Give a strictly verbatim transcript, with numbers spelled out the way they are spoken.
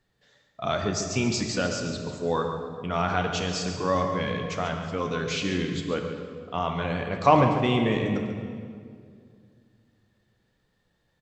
uh, his team successes before, you know, I had a chance to grow up and try and fill their shoes. But um, and a, and a common theme in the